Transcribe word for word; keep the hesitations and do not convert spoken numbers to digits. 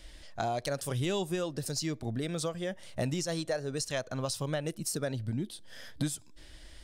Uh, kan het voor heel veel defensieve problemen zorgen. En die zag ik tijdens de wedstrijd en was voor mij net iets te weinig benut. Dus